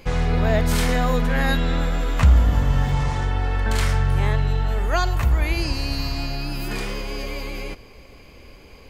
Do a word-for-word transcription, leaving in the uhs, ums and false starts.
where children can run free.